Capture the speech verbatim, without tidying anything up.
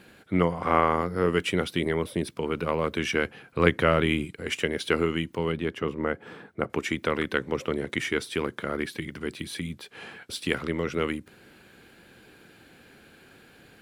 No a väčšina z tých nemocníc povedala, že lekári ešte nesťahujú výpovede, čo sme napočítali, tak možno nejakí šiesti lekári z tých dvetisíc stiahli možno výpovede.